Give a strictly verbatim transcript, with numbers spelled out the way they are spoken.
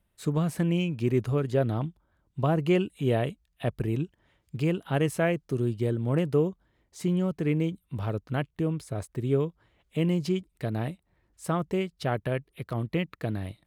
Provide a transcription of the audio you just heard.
ᱥᱩᱵᱷᱟᱥᱤᱱᱤ ᱜᱤᱨᱤᱫᱷᱚᱨ ᱡᱟᱱᱟᱢ ᱵᱟᱨᱜᱮᱞ ᱮᱭᱟᱭ ᱮᱯᱨᱤᱞ ᱜᱮᱞᱟᱨᱮᱥᱟᱭ ᱛᱩᱨᱩᱭᱜᱮᱞ ᱢᱚᱲᱮ ᱫᱚ ᱥᱤᱧᱚᱛ ᱨᱤᱱᱤᱡ ᱵᱷᱟᱨᱚᱛᱱᱟᱴᱴᱚᱢ ᱥᱟᱥᱛᱨᱤᱭᱚ ᱮᱱᱮᱡᱤᱡ ᱠᱟᱱᱟᱭ ᱥᱟᱣᱛᱮ ᱪᱟᱨᱴᱟᱨᱰ ᱮᱠᱟᱣᱩᱱᱴᱮᱸᱴ ᱠᱟᱱᱟᱭ ᱾